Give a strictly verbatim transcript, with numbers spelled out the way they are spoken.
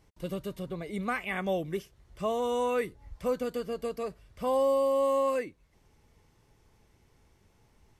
Thôi thôi thôi thôi, thôi mày im mãi à mồm đi. Thôi, thôi thôi thôi thôi thôi thôi. Thôi.